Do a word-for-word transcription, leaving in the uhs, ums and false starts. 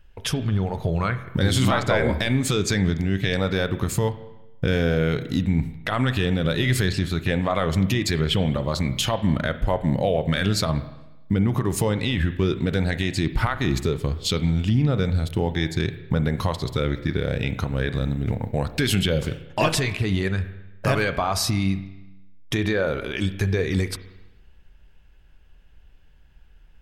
to millioner kroner, ikke? Men jeg synes faktisk, der er en anden fed ting ved den nye Cayenne, det er, at du kan få øh, i den gamle Cayenne, eller ikke faceliftet Cayenne, var der jo sådan en G T-version, der var sådan toppen af poppen over dem alle sammen. Men nu kan du få en e-hybrid med den her G T-pakke i stedet for, så den ligner den her store G T, men den koster stadigvæk de der en komma et millioner kroner. Det synes jeg er fedt. Og til en Cayenne, der vil jeg bare sige, det der, den der elektrik